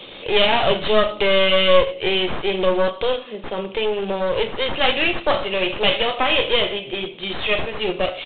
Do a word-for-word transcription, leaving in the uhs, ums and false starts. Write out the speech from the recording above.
Yeah, a job that is in the water. It's something more. It's it's like doing sports, you know. It's like you're tired. Yes, it it distresses you, but